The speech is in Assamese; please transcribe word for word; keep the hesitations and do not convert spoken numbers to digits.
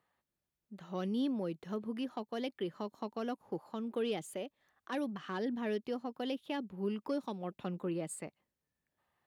ধনী মধ্যভোগীসকলে কৃষকসকলক শোষণ কৰি আছে আৰু ভাল ভাৰতীয়সকলে সেয়া ভুলকৈ সমৰ্থন কৰি আছে।